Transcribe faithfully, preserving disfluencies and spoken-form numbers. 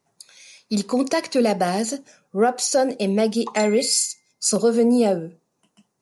Ils contactent la base, Robson et Maggie Harris sont revenus à eux.